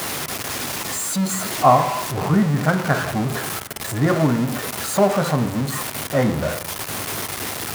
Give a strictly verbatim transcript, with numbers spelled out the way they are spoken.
six A rue du vingt-quatre août, zéro huit, cent soixante-dix, Eybe.